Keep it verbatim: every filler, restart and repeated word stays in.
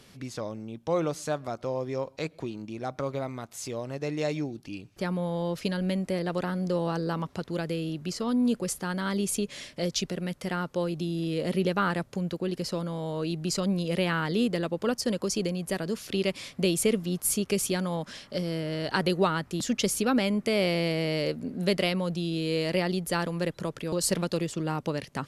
bisogni, poi l'osservatorio e quindi la programmazione degli aiuti. Stiamo finalmente lavorando alla mappatura dei bisogni, questa analisi eh, ci permetterà poi di rilevare appunto quelli che sono i bisogni reali della popolazione, così da iniziare ad offrire dei servizi che siano eh, adeguati. Successivamente eh, vedremo di realizzare un vero e proprio osservatorio sulla povertà.